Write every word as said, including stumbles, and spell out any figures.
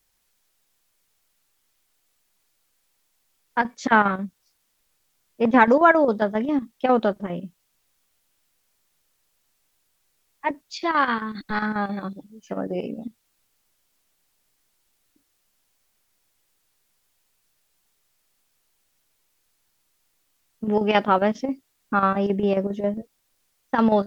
अच्छा, ये झाड़ू वाड़ू होता था क्या, क्या होता था ये? अच्छा, हाँ हाँ हाँ हाँ, समझ गई मैं। वो क्या था वैसे? हाँ ये भी है कुछ वैसे। समोसा।